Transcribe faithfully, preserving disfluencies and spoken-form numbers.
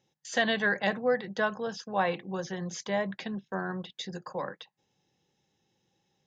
Senator Edward Douglass White was instead confirmed to the court.